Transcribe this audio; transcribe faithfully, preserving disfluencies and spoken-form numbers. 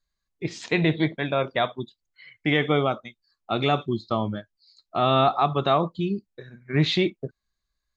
इससे डिफिकल्ट और क्या पूछ। ठीक है, कोई बात नहीं। अगला पूछता हूं मैं। अ, आप बताओ कि ऋषि